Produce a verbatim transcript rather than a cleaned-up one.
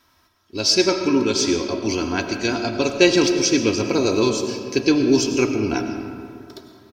La seva coloració aposemàtica adverteix als possibles depredadors que té un gust repugnant.